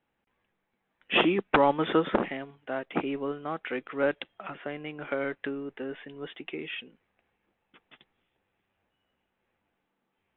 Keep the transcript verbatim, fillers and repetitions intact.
She promises him that he will not regret assigning her to this investigation.